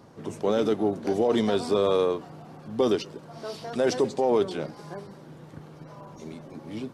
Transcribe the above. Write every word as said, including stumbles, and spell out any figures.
Поне да го говориме за бъдеще. Нещо повече. Виждате